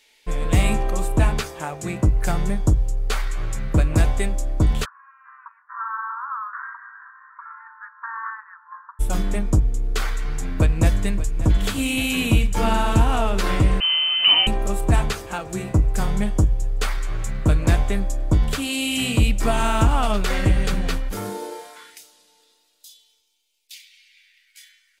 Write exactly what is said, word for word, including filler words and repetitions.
It ain't gon' stop how we coming, but nothing. Something, but nothing. Keep ballin'. Ain't gon' stop how we coming, but nothing. Keep ballin'.